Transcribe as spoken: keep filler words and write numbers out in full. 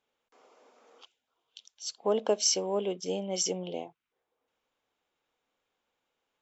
сколько всего людей на земле